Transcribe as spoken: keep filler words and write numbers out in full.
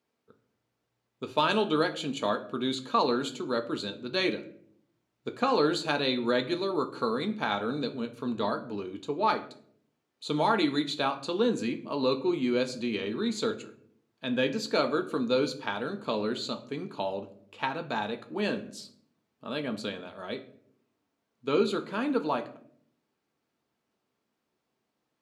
The final direction chart produced colors to represent the data. The colors had a regular recurring pattern that went from dark blue to white. So Marty reached out to Lindsay, a local U S D A researcher, and they discovered from those pattern colors something called katabatic winds. I think I'm saying that right. Those are kind of like